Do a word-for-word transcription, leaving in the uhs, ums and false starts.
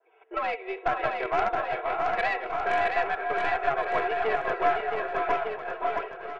Nu există așa ceva, crezi că M R C-ul mergea în opoziție?